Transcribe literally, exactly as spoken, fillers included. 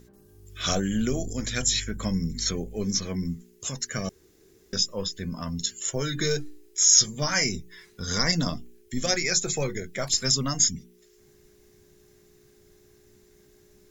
Hallo und herzlich willkommen zu unserem Podcast aus dem Amt, Folge zwei. Rainer, wie war die erste Folge? Gab es Resonanzen?